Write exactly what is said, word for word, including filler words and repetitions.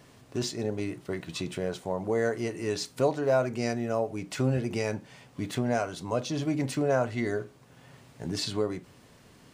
this intermediate frequency transform, where it is filtered out again. You know, we tune it again. We tune out as much as we can tune out here, and this is where we